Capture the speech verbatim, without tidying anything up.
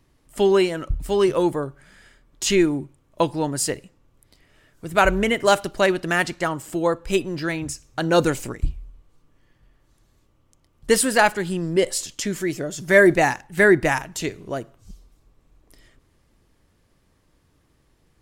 fully and fully over to Oklahoma City. With about a minute left to play with the Magic down four, Payton drains another three. This was after he missed two free throws. Very bad. Very bad, too. Like,